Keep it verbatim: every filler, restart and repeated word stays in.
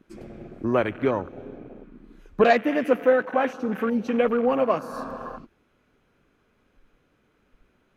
let it go. But I think it's a fair question for each and every one of us.